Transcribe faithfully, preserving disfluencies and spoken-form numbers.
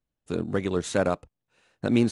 the regular setup. That means